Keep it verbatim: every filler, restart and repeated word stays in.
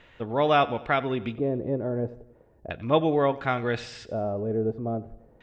The rollout will probably begin in earnest at Mobile World Congress uh, later this month.